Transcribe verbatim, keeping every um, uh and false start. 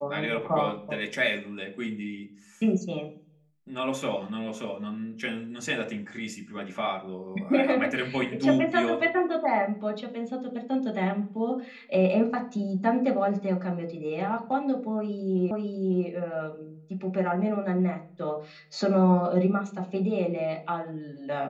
a livello il proprio corpo. delle cellule, quindi Sì, sì. non lo so, non lo so, non, cioè, non sei andato in crisi prima di farlo, a, a mettere un po' in Ci ho pensato per dubbio. tanto tempo, ci ho pensato per tanto tempo e, e infatti tante volte ho cambiato idea. Quando poi, poi, ehm, tipo per almeno un annetto, sono rimasta fedele al,